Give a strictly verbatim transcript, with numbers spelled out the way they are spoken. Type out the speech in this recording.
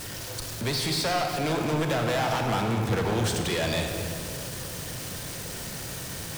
Hvis vi så, nu, nu vil der være ret mange pædagogstuderende